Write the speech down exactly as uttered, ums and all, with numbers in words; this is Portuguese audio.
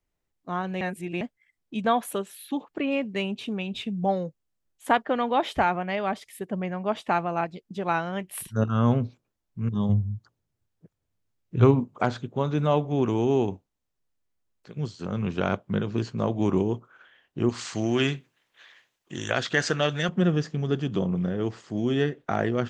lá em Brasília. E, nossa, surpreendentemente bom. Sabe que eu não gostava, né? Eu acho que você também não gostava lá de, de lá antes. Não, não. Eu acho que quando inaugurou, tem uns anos já, a primeira vez que inaugurou, eu fui, e acho que essa não é nem a primeira vez que muda de dono, né? Eu fui, aí eu